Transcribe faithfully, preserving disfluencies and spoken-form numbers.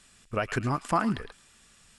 but I could not find it.